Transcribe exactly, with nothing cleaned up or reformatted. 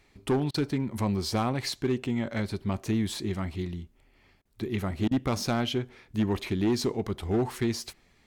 toonzetting van de zaligsprekingen uit het Mattheüs-evangelie. De evangeliepassage die wordt gelezen op het hoogfeest